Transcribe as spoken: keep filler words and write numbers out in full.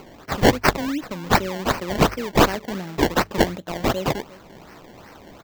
This is coming from the series Celestial Psychoanalysis presented by Associate